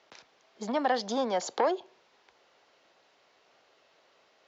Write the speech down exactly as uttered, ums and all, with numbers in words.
с днем рождения спой